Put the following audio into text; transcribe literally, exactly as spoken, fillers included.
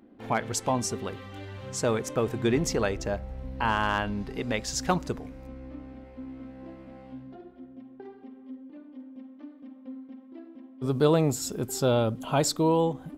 quite responsively. So it's both a good insulator and it makes us comfortable. The Billings, it's a high school